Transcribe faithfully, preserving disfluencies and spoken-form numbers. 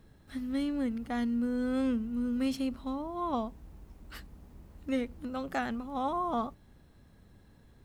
มันไม่เหมือนกันมึงมึงไม่ใช่พ่อเด็กมันต้องการพ่อ